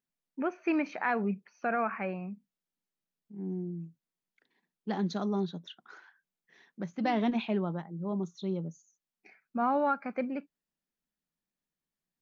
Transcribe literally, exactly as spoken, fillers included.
بصي مش قوي بصراحة يعني. مم. لا ان شاء الله انا شاطره. بس تبقى اغاني حلوه بقى اللي هو مصريه بس. ما هو كاتب لك